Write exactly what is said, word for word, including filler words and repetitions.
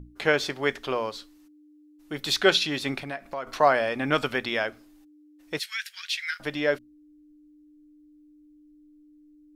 Cursive with clause. We've discussed using connect by prior in another video. It's worth watching that video.